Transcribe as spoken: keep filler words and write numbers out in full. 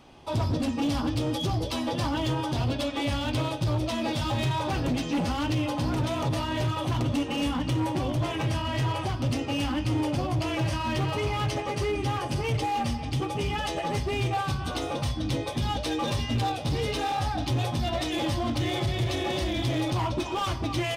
सब दुनिया नु चुंगण लाया सब दुनिया नु चुंगण लाया कल विच हारी मुंडो पाया सब दुनिया नु चुंगण लाया सब दुनिया नु चुंगण लाया सुतिया तकदीरा सीने सुतिया तकदीरा तकदीरा सीने तकदीरा मुंडी काट काट के